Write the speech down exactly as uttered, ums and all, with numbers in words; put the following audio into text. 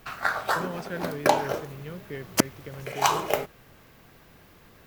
¿Cómo va a ser la vida de ese niño que prácticamente